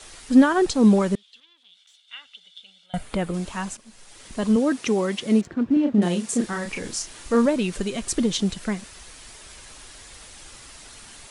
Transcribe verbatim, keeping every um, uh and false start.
It was not until more than three weeks after the king had left Devlen Castle that Lord George and his company of knights and archers were ready for the expedition to France.